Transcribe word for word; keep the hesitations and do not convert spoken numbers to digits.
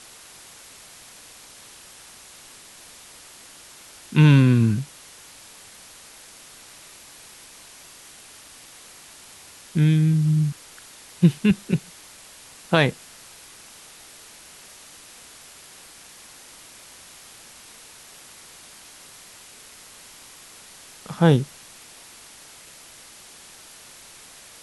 うーん。うーん。はい。はい。